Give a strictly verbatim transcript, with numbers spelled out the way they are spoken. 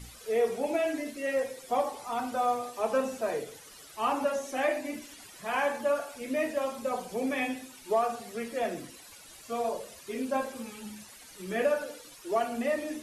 a woman with a cup on the other side. On the side which had the image of the woman was written. So in that medal, one name is